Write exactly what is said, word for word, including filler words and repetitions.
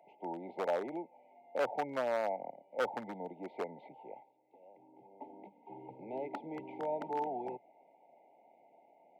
του Ισραήλ έχουν, έχουν δημιουργήσει ανησυχία. Makes me tremble with